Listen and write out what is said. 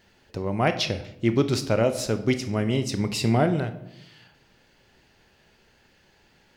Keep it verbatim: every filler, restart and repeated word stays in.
этого матча и буду стараться быть в моменте максимально.